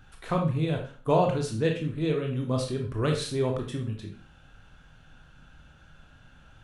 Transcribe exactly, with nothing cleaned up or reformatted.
Come here. God has led you here, and you must embrace the opportunity.